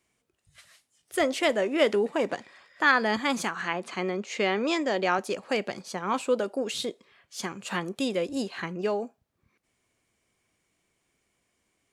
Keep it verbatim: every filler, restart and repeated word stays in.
正确的阅读绘本，大人和小孩才能全面的了解绘本想要说的故事，想传递的意涵哟。